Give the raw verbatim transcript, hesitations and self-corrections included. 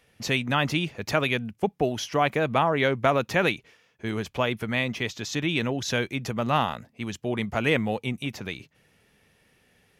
nineteen ninety, Italian football striker Mario Balotelli, who has played for Manchester City and also Inter Milan. He was born in Palermo in Italy.